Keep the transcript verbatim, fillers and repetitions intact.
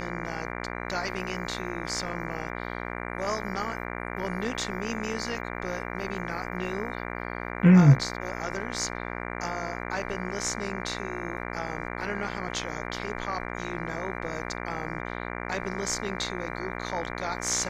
and uh, diving into some, uh, well, not, well, new to me music, but maybe not new mm. uh, to others. Uh, I've been listening to, um, I don't know how much uh, K-pop you know, but um, I've been listening to a group called got